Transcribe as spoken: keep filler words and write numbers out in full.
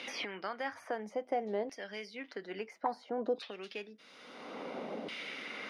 L'expansion d'Anderson Settlement résulte de l'expansion d'autres localités.